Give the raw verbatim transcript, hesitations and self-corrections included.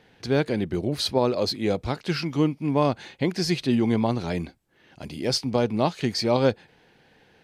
Werk eine Berufswahl aus eher praktischen Gründen war, hängte sich der junge Mann rein. An die ersten beiden Nachkriegsjahre